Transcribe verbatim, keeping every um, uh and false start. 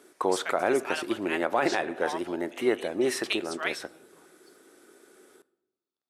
Koska älykäs ihminen ja vain älykäs ihminen tietää, missä tilanteessa